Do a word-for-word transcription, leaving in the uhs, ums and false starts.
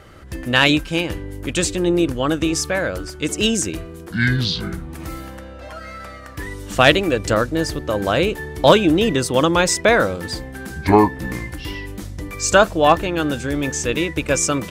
Now you can. You're just gonna need one of these sparrows. It's easy. Easy. Fighting the darkness with the light? All you need is one of my sparrows. Darkness. Stuck walking on the dreaming city because some